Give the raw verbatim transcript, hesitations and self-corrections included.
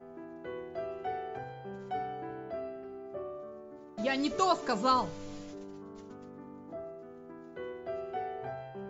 Я не то сказал!